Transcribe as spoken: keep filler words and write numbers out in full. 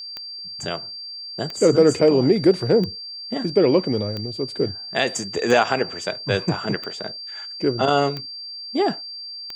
So that's he's got a better title than me. Good for him. Yeah. He's better looking than I am, so that's good. That's a hundred percent. That's a hundred percent. Um, yeah.